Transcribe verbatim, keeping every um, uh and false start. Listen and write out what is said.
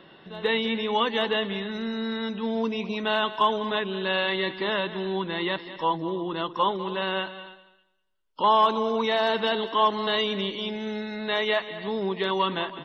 الدين وجد من دونهما قوما لا يكادون يفقهون قولا قالوا يا ذا القرنين إن يأجوج ومأجوج